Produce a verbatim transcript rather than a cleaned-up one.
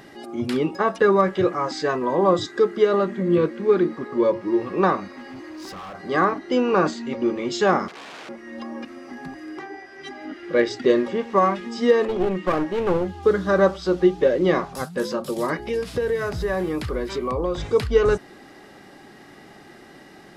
ingin ada wakil ASEAN lolos ke Piala Dunia dua ribu dua puluh enam. Saatnya Timnas Indonesia. Presiden FIFA Gianni Infantino berharap setidaknya ada satu wakil dari ASEAN yang berhasil lolos ke Piala